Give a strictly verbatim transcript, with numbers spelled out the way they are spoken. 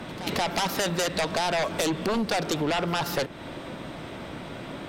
capaces de tocaros el punto articular más cercano.